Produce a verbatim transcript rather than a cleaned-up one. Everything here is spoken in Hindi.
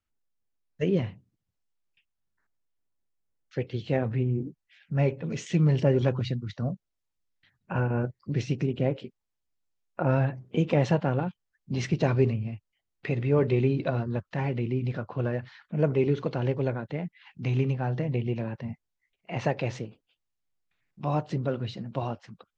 सही है. फिर ठीक है, अभी मैं एकदम इससे मिलता जुलता क्वेश्चन पूछता हूँ. बेसिकली क्या है कि अ, एक ऐसा ताला जिसकी चाबी नहीं है, फिर भी वो डेली लगता है, डेली निकाल खोला जा, मतलब डेली उसको ताले को लगाते हैं, डेली निकालते हैं, डेली लगाते हैं. ऐसा कैसे? बहुत सिंपल क्वेश्चन है, बहुत सिंपल.